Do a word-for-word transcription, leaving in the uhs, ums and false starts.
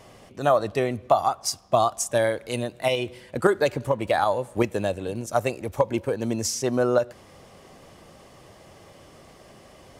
They know what they're doing, but but they're in an, a, a group they could probably get out of with the Netherlands. I think you're probably putting them in a similar